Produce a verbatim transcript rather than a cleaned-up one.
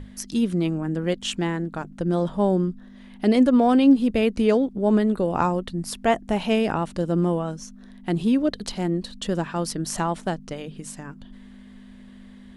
It was evening when the rich man got the mill home, and in the morning he bade the old woman go out and spread the hay after the mowers, and he would attend to the house himself that day, he said.